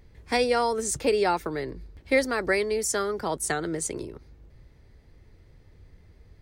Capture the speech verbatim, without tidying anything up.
Hey y'all, this is Katie Offerman. Here's my brand new song called Sound of Missing You.